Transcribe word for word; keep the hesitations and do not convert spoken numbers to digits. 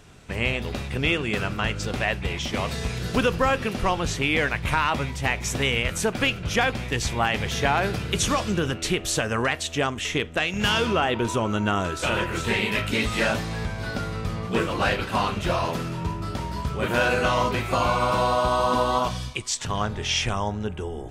Handle. Cornelia and her mates have had their shot. With a broken promise here and a carbon tax there, it's a big joke, this Labor show. It's rotten to the tip, so the rats jump ship. They know Labor's on the nose. Don't let Christina kid ya with a Labor con job. We've heard it all before. It's time to show 'em the door.